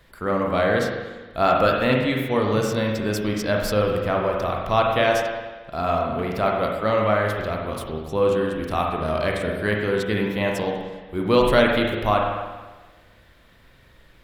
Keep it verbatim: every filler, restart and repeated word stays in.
coronavirus. Uh, but thank you for listening to this week's episode of the Cowboy Talk podcast. Um, we talked about coronavirus, we talked about school closures, we talked about extracurriculars getting canceled. We will try to keep the pod...